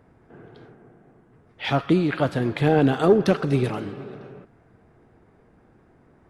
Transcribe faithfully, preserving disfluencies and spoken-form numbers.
حقيقة كان أو تقديرا.